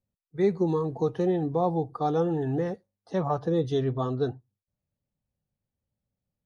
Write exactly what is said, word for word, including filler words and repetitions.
Bêguman gotinên bav û kalanên me tev hatine ceribandin